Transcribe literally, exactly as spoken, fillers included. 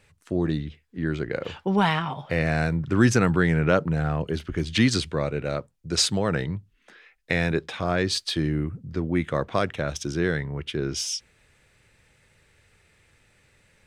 forty years ago. Wow. And the reason I'm bringing it up now is because Jesus brought it up this morning, and it ties to the week our podcast is airing, which is